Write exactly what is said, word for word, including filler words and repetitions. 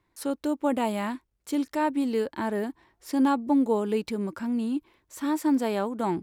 सतपदाया चिल्का बिलो आरो सोनाब बंग लैथो मोखांनि सा सानजायाव दं।